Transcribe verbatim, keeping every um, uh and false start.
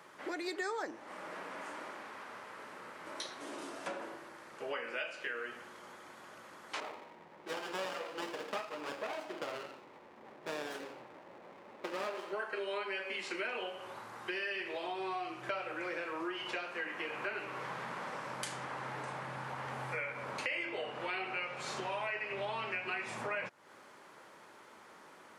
What are you doing? Boy, is that scary. The other day I was making a cut with my plastic cutter, and as I was working along that piece of metal, big, long cut, I really had to reach out there to get it done. The cable wound up sliding along that nice fresh